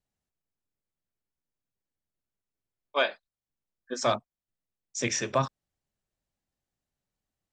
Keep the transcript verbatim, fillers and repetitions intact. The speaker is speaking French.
Ouais, c'est ça. C'est que c'est pas